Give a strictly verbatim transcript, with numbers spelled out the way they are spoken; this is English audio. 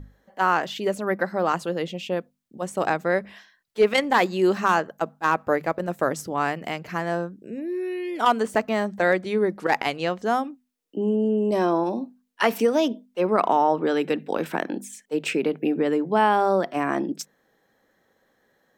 that she doesn't regret her last relationship whatsoever. Given that you had a bad breakup in the first one and kind of mm, on the second and third, do you regret any of them? No. I feel like they were all really good boyfriends. They treated me really well, and